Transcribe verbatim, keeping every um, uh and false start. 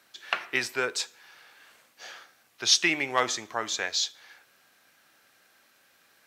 is that the steaming roasting process